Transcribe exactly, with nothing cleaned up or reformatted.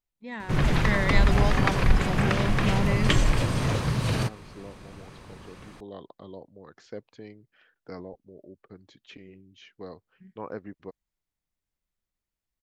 Yeah, for sure. Yeah, the world's a lot more multicultural nowadays. Yeah, it's a lot more multicultural. People are a lot more accepting. They're a lot more open to change. Well, not everybody.